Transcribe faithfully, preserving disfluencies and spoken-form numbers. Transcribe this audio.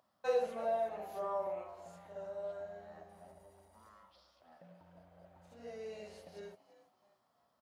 Please do.